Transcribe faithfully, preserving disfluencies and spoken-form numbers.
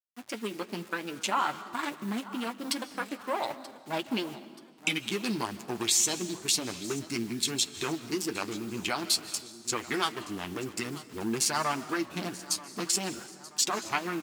Actively looking for a new job, but might be open to the perfect role, like me. In a given month, over seventy percent of LinkedIn users don't visit other leading job sites. So if you're not looking on LinkedIn, you'll miss out on great candidates like Sandra. Start hiring